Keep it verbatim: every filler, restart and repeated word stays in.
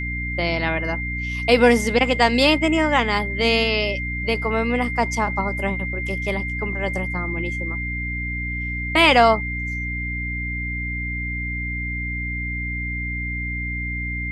Sí, la verdad. Ey, pero si supieras que también he tenido ganas de, de comerme unas cachapas otra vez, porque es que las que compré la otra vez estaban buenísimas. Pero